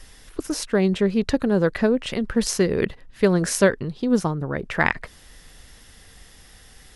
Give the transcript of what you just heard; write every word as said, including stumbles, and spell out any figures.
With the stranger, he took another coach and pursued, feeling certain he was on the right track.